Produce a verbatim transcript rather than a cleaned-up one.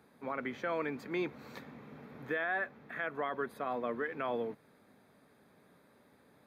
want to be shown. And to me, that had Robert Saleh written all over.